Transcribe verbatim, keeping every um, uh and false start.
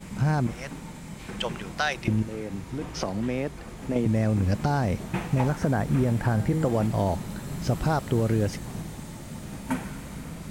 ห้าเมตรจมอยู่ใต้ดินเลนลึกสองเมตรในแนวเหนือใต้ในลักษณะเอียงทางทิศตะวันออกสภาพตัวเรือ